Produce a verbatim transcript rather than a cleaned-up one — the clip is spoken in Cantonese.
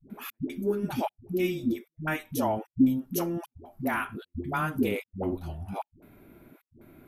喺觀塘基業街撞見中學隔離班嘅舊同學